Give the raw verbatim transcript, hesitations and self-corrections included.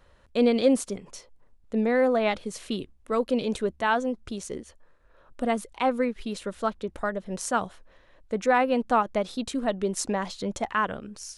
In an instant, the mirror lay at his feet, broken into a thousand pieces. But as every piece reflected part of himself, the dragon thought that he too had been smashed into atoms.